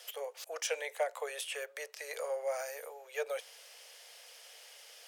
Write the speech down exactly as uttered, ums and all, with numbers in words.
učenika koji će biti ovaj, u jednoj